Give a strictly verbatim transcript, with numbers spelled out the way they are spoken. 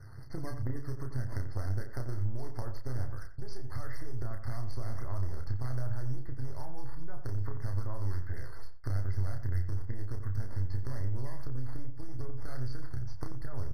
Six-month vehicle protection plan that covers more parts than ever. Visit carshield.com slash audio to find out how you can pay almost nothing for covered auto repairs. Drivers who activate this vehicle protection today will also receive free roadside assistance, free towing,